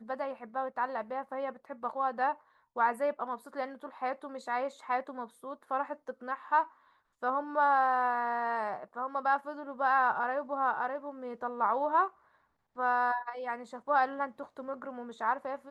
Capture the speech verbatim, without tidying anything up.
بدأ يحبها ويتعلق بيها، فهي بتحب اخوها ده وعايزاه يبقى مبسوط لان طول حياته مش عايش حياته مبسوط، فراحت تقنعها. فهم فهم بقى فضلوا بقى قرايبها قرايبهم يطلعوها. ف يعني شافوها قالوا لها انت اخت مجرم ومش عارفه ايه،